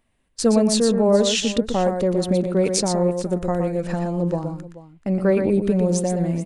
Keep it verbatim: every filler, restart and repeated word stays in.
So when Sir Bors should depart, there was made great sorrow for the parting of Helene le Blanc, and great weeping was there made.